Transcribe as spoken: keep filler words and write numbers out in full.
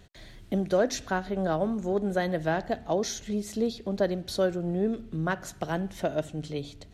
Im deutschsprachigen Raum wurden seine Werke ausschließlich unter dem Pseudonym Max Brandt veröffentlicht.